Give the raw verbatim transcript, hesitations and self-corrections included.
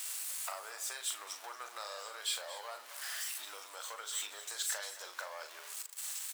A veces los buenos nadadores se ahogan y los mejores jinetes caen del caballo.